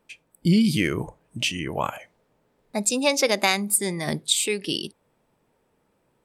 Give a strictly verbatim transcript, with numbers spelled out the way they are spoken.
E U G Y。 那今天这个单字呢 Cheugy